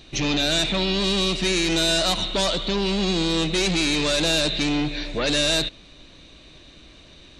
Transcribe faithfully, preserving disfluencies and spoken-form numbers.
جناح فيما أخطأتم به ولكن ولكن